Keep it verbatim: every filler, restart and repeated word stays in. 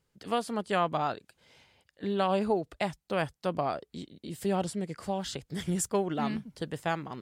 det var som att jag bara la ihop ett och ett och bara, för jag hade så mycket kvarsittning i skolan, mm. typ i femman.